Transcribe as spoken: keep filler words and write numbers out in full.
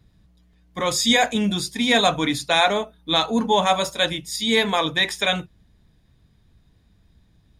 Pro sia industria laboristaro la urbo havas tradicie maldekstran